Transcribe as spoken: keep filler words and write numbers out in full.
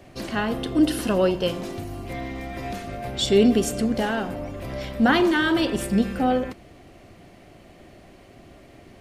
und Freude. Schön bist du da. Mein Name ist Nicole